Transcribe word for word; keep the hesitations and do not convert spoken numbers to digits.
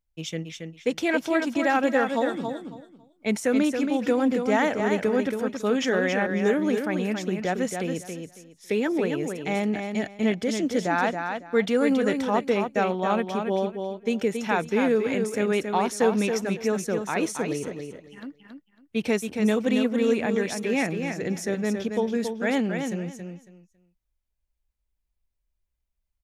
They can't afford to get out of their home. And so many people go into debt or they go into foreclosure, and it literally financially devastates families. And in addition to that, we're dealing with a topic that a lot of people think is taboo, and so it also makes them feel so isolated. Because, because nobody, nobody really, really understands. understands. And so and then so people then lose people friends. friends. And,